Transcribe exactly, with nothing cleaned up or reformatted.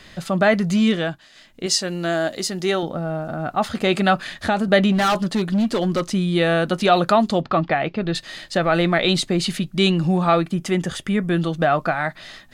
Van beide dieren is een, uh, is een deel uh, afgekeken. Nou gaat het bij die naald natuurlijk niet om dat die, uh, dat die alle kanten op kan kijken. Dus ze hebben alleen maar één specifiek ding. Hoe hou ik die twintig spierbundels bij elkaar?